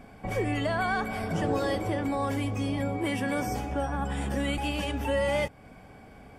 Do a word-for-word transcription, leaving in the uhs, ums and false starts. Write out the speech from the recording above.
Plus là, j'aimerais tellement lui dire, mais je n'ose pas, lui qui me fait